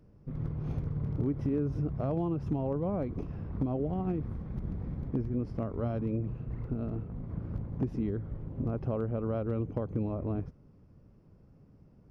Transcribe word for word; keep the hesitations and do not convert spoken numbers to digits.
which is I want a smaller bike. My wife is going to start riding uh, this year. I taught her how to ride around the parking lot last